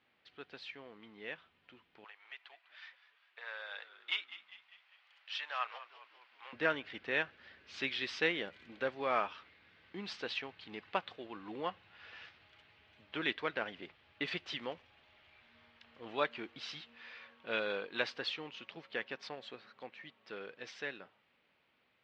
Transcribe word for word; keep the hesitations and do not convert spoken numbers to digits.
exploitation minière, tout pour les métaux. Euh, et généralement, mon dernier critère, c'est que j'essaye d'avoir une station qui n'est pas trop loin de l'étoile d'arrivée. Effectivement, on voit que ici, euh, la station ne se trouve qu'à quatre cent cinquante-huit S L